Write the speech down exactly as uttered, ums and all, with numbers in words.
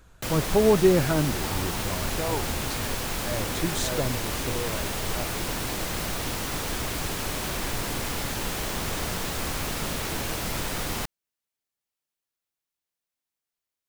My poor dear Handel, he replied. Oh, uh, too stunned to think.